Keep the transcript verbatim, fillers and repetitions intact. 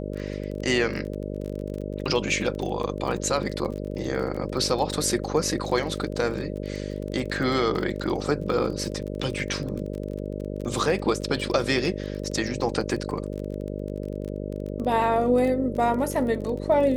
Et euh, aujourd'hui, je suis là pour euh, parler de ça avec toi et euh, un peu savoir, toi, c'est quoi ces croyances que t'avais et que, euh, et que en fait, bah, c'était pas du tout vrai, quoi. C'était pas du tout avéré, c'était juste dans ta tête, quoi. Bah ouais, bah moi ça m'est beaucoup arrivé